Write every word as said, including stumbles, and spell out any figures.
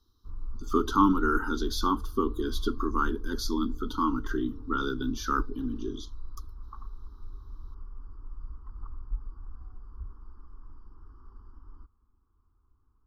The photometer has a soft focus to provide excellent photometry rather than sharp images.